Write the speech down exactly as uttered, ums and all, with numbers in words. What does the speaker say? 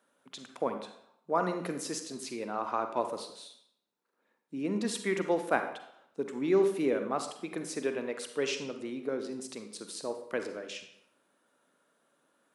Point. One inconsistency in our hypothesis. The indisputable fact that real fear must be considered an expression of the ego's instincts of self-preservation.